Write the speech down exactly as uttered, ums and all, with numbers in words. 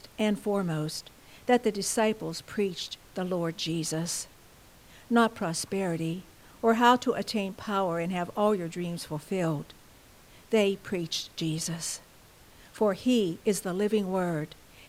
and foremost that the disciples preached the Lord Jesus, not prosperity or how to attain power and have all your dreams fulfilled. They preached Jesus, for he is the living word,